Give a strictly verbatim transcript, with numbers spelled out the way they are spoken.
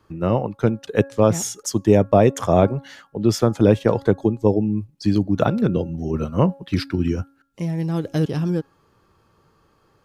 ne, und könnt etwas ja. zu der beitragen. Und das ist dann vielleicht ja auch der Grund, warum sie so gut angenommen wurde, ne, die Studie. Ja, genau. Also da haben wir